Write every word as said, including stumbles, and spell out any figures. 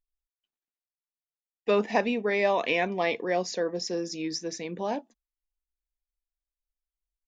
Both heavy rail and light rail services use the same plat.